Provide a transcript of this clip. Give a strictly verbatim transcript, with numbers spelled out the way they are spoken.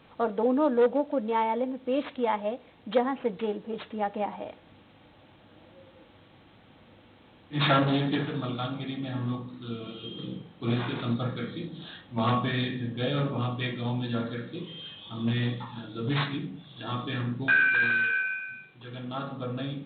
और दोनों लोगों को न्यायालय में पेश किया है, जहां से जेल भेज दिया गया है। शाम के फिर मल्लानगिरी में हम लोग पुलिस से संपर्क करके वहाँ पे गए और वहाँ पे गांव में जाकर के हमने दबिश ली, जहाँ पे हमको जगन्नाथ बरनई